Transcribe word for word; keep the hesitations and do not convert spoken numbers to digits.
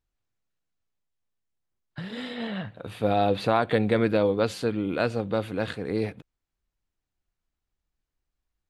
فبصراحة كان جامد أوي، بس للأسف بقى في الآخر إيه،